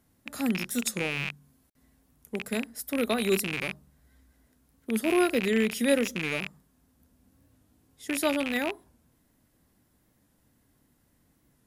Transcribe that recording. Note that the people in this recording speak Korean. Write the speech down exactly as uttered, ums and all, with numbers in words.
한 육수처럼 이렇게 스토리가 이어집니다. 그리고 서로에게 늘 기회를 줍니다. 실수하셨네요?